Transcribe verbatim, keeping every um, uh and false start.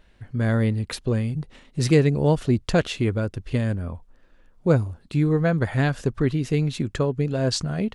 Marion explained, is getting awfully touchy about the piano. Well, do you remember half the pretty things you told me last night?